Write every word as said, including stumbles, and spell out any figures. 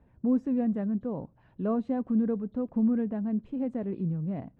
모스 위원장은 또 러시아 군으로부터 고문을 당한 피해자를 인용해